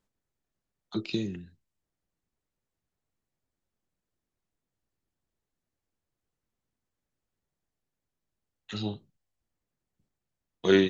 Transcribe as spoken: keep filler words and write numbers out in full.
Ok. Mhm. Oui,